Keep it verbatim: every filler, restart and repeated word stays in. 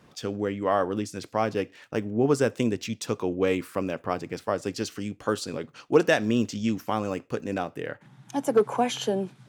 to where you are releasing this project, like what was that thing that you took away from that project as far as like just for you personally? Like what did that mean to you finally like putting it out there? That's a good question.